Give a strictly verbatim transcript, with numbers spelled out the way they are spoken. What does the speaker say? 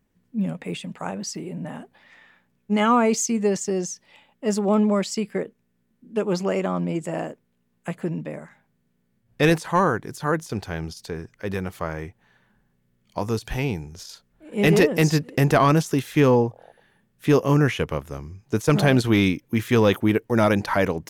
you know, patient privacy in that. Now I see this as as one more secret that was laid on me that I couldn't bear. And it's hard. It's hard sometimes to identify all those pains. It and is. to and to and to honestly feel feel ownership of them. That sometimes right. we we feel like we we're not entitled